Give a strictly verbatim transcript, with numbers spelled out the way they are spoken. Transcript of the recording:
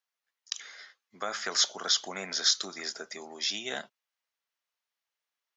Va fer els corresponents estudis de teologia.